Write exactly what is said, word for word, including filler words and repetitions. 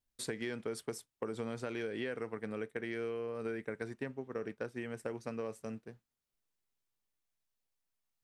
seguido, entonces pues por eso no he salido de hierro, porque no le he querido dedicar casi tiempo, pero ahorita sí me está gustando bastante.